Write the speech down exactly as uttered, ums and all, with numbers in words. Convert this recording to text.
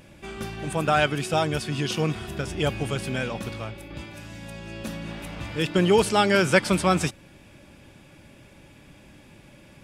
Und von daher würde ich sagen, dass wir hier schon das eher professionell auch betreiben. Ich bin Jos Lange, sechsundzwanzig.